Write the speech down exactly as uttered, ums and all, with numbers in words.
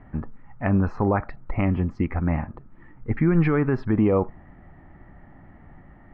and the select tangency command. If you enjoy this video,